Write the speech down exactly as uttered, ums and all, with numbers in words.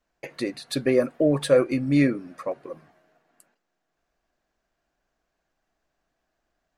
Suspected to be an autoimmune problem.